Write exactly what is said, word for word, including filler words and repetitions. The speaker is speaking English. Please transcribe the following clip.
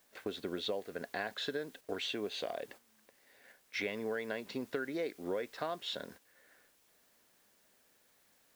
was the result of an accident or suicide. January nineteen thirty-eight, Roy Thompson